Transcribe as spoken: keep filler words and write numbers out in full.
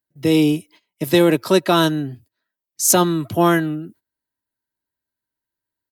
they, if they were to click on some porn